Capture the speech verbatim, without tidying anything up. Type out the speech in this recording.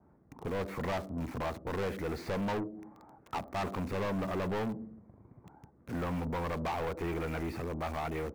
كلوت فراس من فراس بريش للسمو أبطالكم سلام لألبهم اللهم بمربع وتيق للنبي صلى الله عليه